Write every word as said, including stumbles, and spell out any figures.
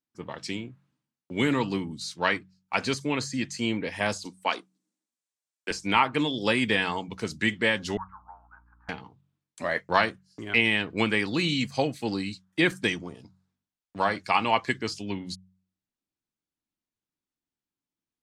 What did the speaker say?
of our team, win or lose, right? I just want to see a team that has some fight. That's not going to lay down because Big Bad Georgia rolled into town. Right. Right. Yeah. And when they leave, hopefully, if they win, right? I know I picked us to lose.